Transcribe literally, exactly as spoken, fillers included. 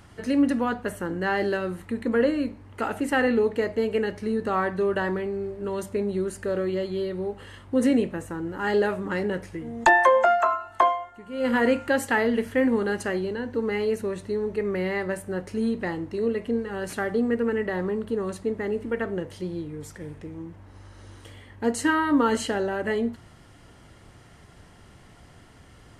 नथली मुझे बहुत पसंद है, आई लव, क्योंकि बड़े काफ़ी सारे लोग कहते हैं कि नथली उतार दो, डायमंड नोज पिन यूज़ करो या ये वो, मुझे नहीं पसंद। आई लव माई नथली, क्योंकि हर एक का स्टाइल डिफरेंट होना चाहिए ना, तो मैं ये सोचती हूँ कि मैं बस नथली ही पहनती हूँ। लेकिन स्टार्टिंग में तो मैंने डायमंड की नोज पिन पहनी थी, बट अब नथली ही यूज़ करती हूँ। अच्छा, माशाल्लाह, थैंक